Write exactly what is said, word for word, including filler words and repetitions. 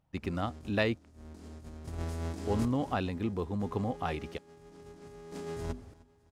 ിക്കുന്ന like ഒന്നോ അല്ലെങ്കിൽ ബഹുമുഖമോ ആയിരിക്കാം.